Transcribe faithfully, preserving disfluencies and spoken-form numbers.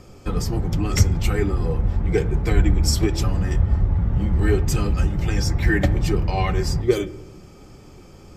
Smoking blunts in the trailer, or you got the thirty with the switch on it. You real tough. Now you playing security with your artist. You got to